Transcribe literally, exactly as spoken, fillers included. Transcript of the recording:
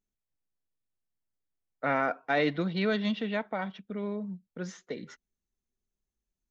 Ah, aí do Rio a gente já parte para os States.